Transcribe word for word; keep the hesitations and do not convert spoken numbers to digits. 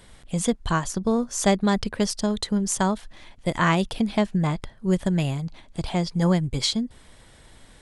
"Is it possible," said Monte Cristo to himself, "that I can have met with a man that has no ambition?"